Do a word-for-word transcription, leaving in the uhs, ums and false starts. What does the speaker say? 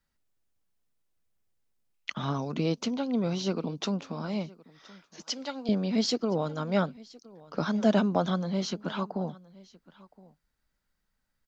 아, 우리 팀장님이 회식을 엄청 좋아해. 그래서 팀장님이 회식을 원하면 그 한 달에 한 번 하는 회식을 하고,